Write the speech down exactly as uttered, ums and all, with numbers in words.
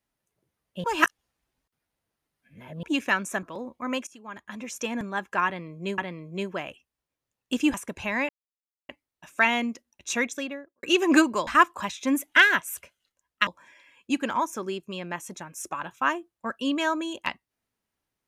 Well, I mean, you found simple or makes you want to understand and love God in a new, in a new way. If you ask a parent, a friend, a church leader, or even Google, have questions, ask. You can also leave me a message on Spotify or email me at